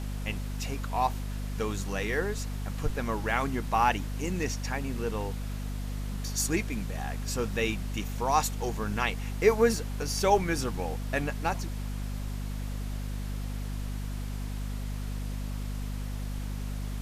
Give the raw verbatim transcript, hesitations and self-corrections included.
and take off those layers and put them around your body in this tiny little sleeping bag so they defrost overnight. It was so miserable, and not to